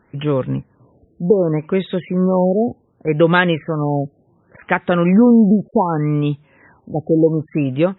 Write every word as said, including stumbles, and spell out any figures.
giorni. Bene, questo signore, e domani sono scattano gli undici anni da quell'omicidio,